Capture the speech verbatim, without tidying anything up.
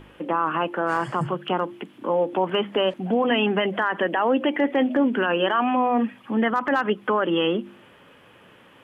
Da, hai că asta a fost chiar o, o poveste bună inventată, dar uite că se întâmplă. Eram undeva pe la Victoriei